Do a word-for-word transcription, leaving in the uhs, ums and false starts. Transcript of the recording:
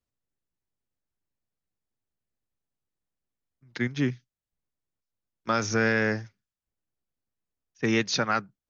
Entendi. Mas é. Você ia adicionar.